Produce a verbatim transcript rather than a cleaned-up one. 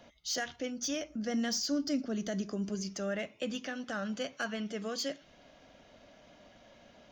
Charpentier venne assunto in qualità di compositore e di cantante avente voce